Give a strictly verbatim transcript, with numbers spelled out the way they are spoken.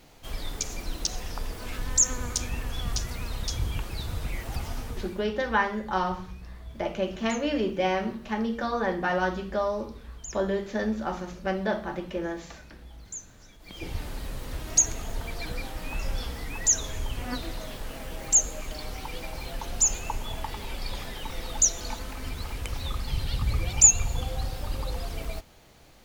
to greater run of that can carry with them chemical and biological pollutants or suspended particles.